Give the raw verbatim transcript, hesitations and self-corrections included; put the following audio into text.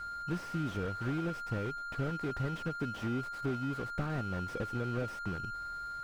This seizure of real estate turned the attention of the Jews to the use of diamonds as an investment.